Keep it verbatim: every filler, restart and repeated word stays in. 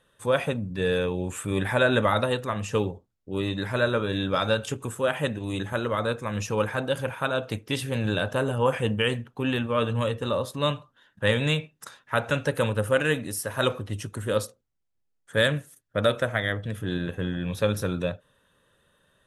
في واحد آه، وفي الحلقة اللي بعدها يطلع مش هو، والحلقة اللي اللي بعدها تشك في واحد، والحلقة اللي بعدها يطلع مش هو، لحد آخر حلقة بتكتشف إن اللي قتلها واحد بعيد كل البعد إن هو قتلها أصلا. فاهمني؟ حتى أنت كمتفرج استحالة كنت تشك فيه أصلا. فاهم؟ فده أكتر حاجة عجبتني في ال- في المسلسل ده.